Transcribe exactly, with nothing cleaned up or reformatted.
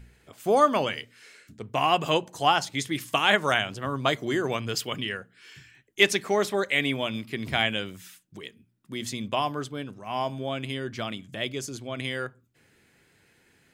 Formerly, the Bob Hope Classic used to be five rounds. I remember Mike Weir won this one year. It's a course where anyone can kind of win. We've seen Bombers win. Rahm won here. Johnny Vegas has won here.